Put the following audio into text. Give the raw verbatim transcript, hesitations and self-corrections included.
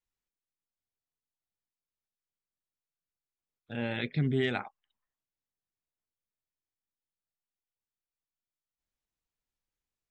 آه كان بيلعب.